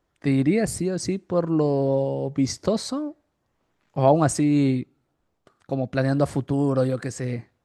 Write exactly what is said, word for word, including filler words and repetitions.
Te diría sí o sí por lo vistoso o aún así como planeando a futuro, yo qué sé.